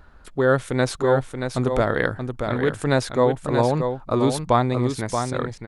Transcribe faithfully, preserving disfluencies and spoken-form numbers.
Wear a finesse go on the barrier, on the barrier. And with finesse go alone, a loose binding is necessary.